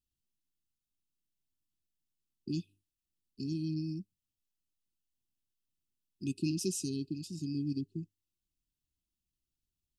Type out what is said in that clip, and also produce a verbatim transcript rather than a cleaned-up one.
Oui. Euh, mais comment ça, c'est, comment ça, c'est mauvais de quoi?